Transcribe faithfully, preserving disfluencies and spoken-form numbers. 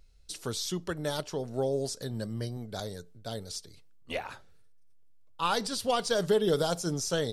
for supernatural roles in the Ming Dynasty. Yeah. I just watched that video. That's insane.